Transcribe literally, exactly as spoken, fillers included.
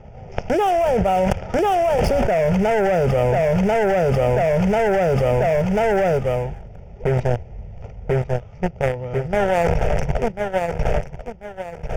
No way, bro. No way, Chico. No way, bro. No, no way, bro. No, no way, bro. No, no way, bro. There's a, there's a Chico, bro. There's no way. There's no way. There's no way.